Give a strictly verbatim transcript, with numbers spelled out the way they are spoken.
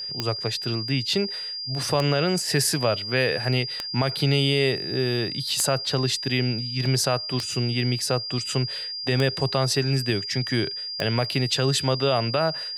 uzaklaştırıldığı için bu fanların sesi var ve hani makineyi iki saat çalıştırayım, yirmi saat dursun, yirmi iki saat dursun deme potansiyeliniz de yok. Çünkü hani makine çalışmadığı anda